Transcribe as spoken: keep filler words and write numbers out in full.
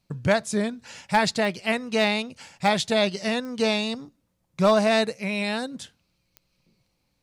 bets in. Hashtag Endgang. Hashtag Endgame. Go ahead and